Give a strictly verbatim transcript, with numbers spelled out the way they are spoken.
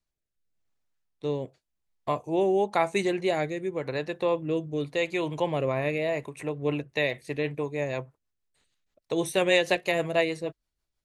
तो अ, वो वो काफी जल्दी आगे भी बढ़ रहे थे, तो अब लोग बोलते हैं कि उनको मरवाया गया है, कुछ लोग बोल लेते हैं एक्सीडेंट हो गया है अब। तो उस समय ऐसा कैमरा ये सब